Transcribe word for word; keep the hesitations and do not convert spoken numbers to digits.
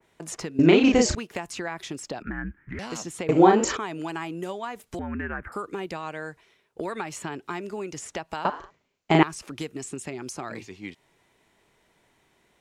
To maybe this week, that's your action step, man. Yeah. Is to say one time when I know I've blown it, I've hurt my daughter or my son, I'm going to step up and ask forgiveness and say, I'm sorry. It's a huge